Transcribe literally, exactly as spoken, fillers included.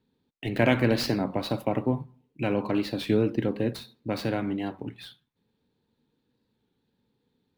Encara que l'escena passa a Fargo, la localització del tiroteig va ser a Minneapolis.